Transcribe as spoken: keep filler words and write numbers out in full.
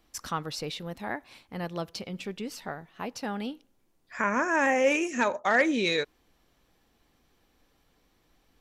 conversation with her, and I'd love to introduce her. Hi, Toni. Hi, how are you?